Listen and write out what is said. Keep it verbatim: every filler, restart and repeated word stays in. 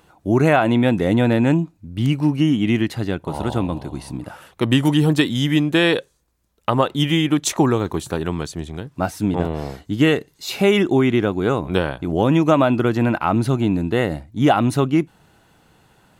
올해 아니면 내년에는 미국이 일 위를 차지할 것으로 아. 전망되고 있습니다. 그러니까 미국이 현재 이 위인데 아마 일 위로 치고 올라갈 것이다 이런 말씀이신가요? 맞습니다. 어. 이게 셰일 오일이라고요. 네. 원유가 만들어지는 암석이 있는데 이 암석이